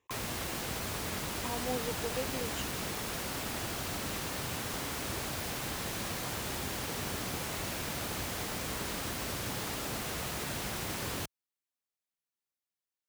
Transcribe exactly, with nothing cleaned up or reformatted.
А музыку выключи.